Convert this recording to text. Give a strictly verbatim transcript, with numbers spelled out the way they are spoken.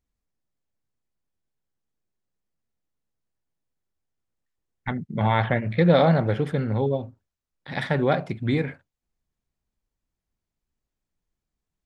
ما هو عشان كده اه انا بشوف ان هو اخد وقت كبير.